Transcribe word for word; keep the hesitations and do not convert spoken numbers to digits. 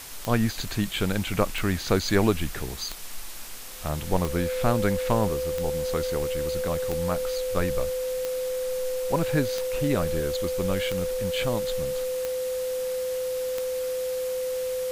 I used to teach an introductory sociology course, and one of the founding fathers of modern sociology was a guy called Max Weber. One of his key ideas was the notion of enchantment.